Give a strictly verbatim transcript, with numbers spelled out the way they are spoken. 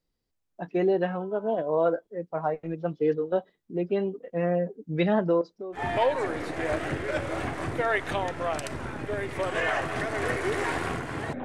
अकेले रहूंगा मैं और पढ़ाई में एकदम तेज होऊंगा, लेकिन अ, बिना दोस्तों के। Motor is good. Very calm ride. Very fun ride.